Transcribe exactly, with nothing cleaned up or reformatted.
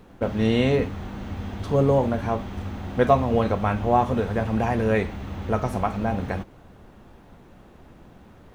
แบบนี้ทั่วโลกนะครับไม่ต้องกังวลกับมันเพราะว่าคนอื่นเขายังทำได้เลยแล้วก็สามารถทำได้เหมือนกัน